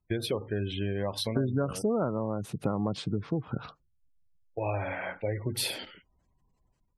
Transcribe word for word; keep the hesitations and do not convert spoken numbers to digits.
Bien sûr, P S G Arsenal. P S G Arsenal, ouais, c'était un match de fou, frère. Ouais, bah écoute.